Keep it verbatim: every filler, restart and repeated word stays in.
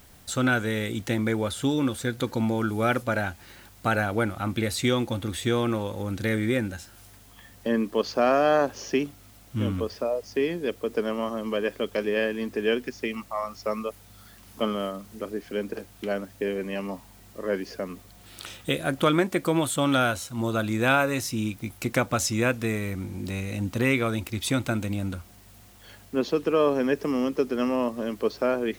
zona de Itaimbe-Guazú, ¿no es cierto?, como lugar para, para bueno, ampliación, construcción o, o entrega de viviendas. En Posadas sí, mm. en Posadas sí, después tenemos en varias localidades del interior que seguimos avanzando con lo, los diferentes planes que veníamos realizando. Eh, actualmente, ¿cómo son las modalidades y qué capacidad de, de entrega o de inscripción están teniendo? Nosotros en este momento tenemos en Posadas